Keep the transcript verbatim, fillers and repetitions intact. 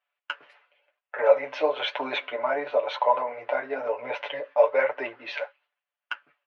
Realitza els estudis primaris a l'Escola Unitària del Mestre Albert d'Eivissa.